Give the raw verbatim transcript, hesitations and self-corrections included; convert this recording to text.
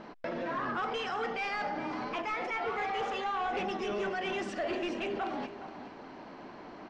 Okay, Otep! Advance happy birthday sa'yo! Ginigigyo mo rin yung sarili mo.